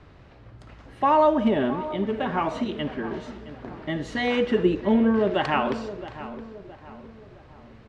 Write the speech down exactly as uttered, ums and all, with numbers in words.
Follow him into the house he enters, and say to the owner of the house,